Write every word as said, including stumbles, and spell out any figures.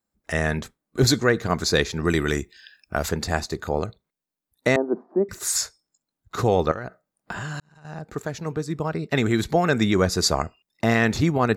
And it was a great conversation, really, really uh, fantastic caller. And the sixth caller, uh, professional busybody. Anyway, he was born in the U S S R, and he wanted